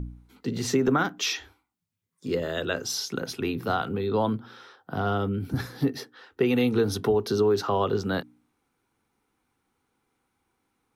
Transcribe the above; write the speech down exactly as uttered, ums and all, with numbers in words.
Did you see the match? Yeah, let's let's leave that and move on. Um, being an England supporter is always hard, isn't it?